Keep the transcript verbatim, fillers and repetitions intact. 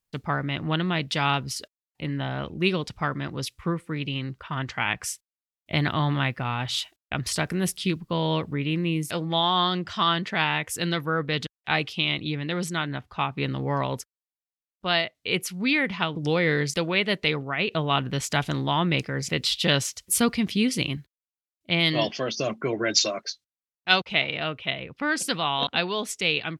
department, one of my jobs in the legal department was proofreading contracts. And oh my gosh, I'm stuck in this cubicle reading these long contracts and the verbiage. I can't even, there was not enough coffee in the world. But it's weird how lawyers, the way that they write a lot of this stuff and lawmakers, it's just so confusing. And well, first off, go Red Sox. Okay, okay. First of all, I will state I'm